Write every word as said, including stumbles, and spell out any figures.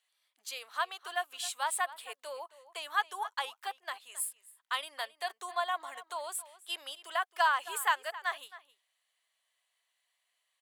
जेव्हा मी तुला विश्वासात घेतो तेव्हा तू ऐकत नाहीस आणि नंतर तू मला म्हणतोस की मी तुला काही सांगत नाही.